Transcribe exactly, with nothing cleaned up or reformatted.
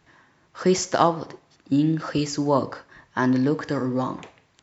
He stopped in his work and looked around.